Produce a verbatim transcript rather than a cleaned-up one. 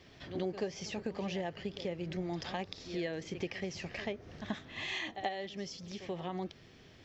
Donc c'est sûr que quand j'ai appris qu'il y avait Doom Mantra qui euh, s'était créé sur Cré, euh, je me suis dit il faut vraiment